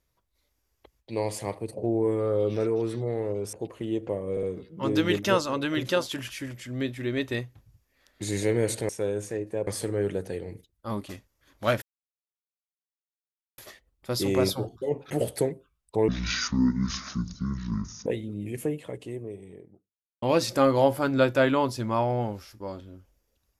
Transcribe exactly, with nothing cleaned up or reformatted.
Non, c'est un peu trop, euh, malheureusement, euh, c'est trop prié par euh, En des, des blogs deux mille quinze, en comme ça. deux mille quinze, tu, le- tu, le- tu le mets, tu les mettais. J'ai jamais acheté un, ça, ça a été un seul maillot de la Thaïlande. Ah, ok. Bref, de toute façon, Et passons. pourtant, pourtant, quand Je suis allé skater, j'ai failli, j'ai failli craquer, mais bon. En vrai, si t'es un grand fan de la Thaïlande, c'est marrant. Je sais pas.